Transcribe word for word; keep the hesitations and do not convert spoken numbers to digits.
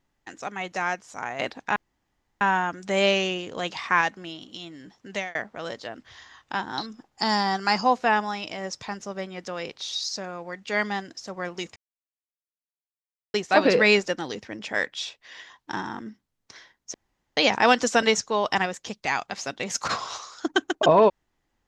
on my dad's side, um, they like had me in their religion. Um, and my whole family is Pennsylvania Deutsch, so we're German, so we're Lutheran. At least I was Okay. raised in the Lutheran church. Um, so yeah, I went to Sunday school and I was kicked out of Sunday school. Oh.